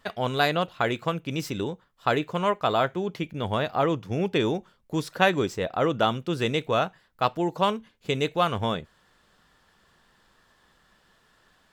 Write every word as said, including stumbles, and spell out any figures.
অনলাইনত শাড়ীখন কিনিছিলোঁ শাড়ীখনৰ কালাৰটোও ঠিক নহয় আৰু ধুওঁতেও কোচ খাই গৈছে আৰু দামটো যেনেকুৱা কাপোৰখন সেনেকুৱা নহয়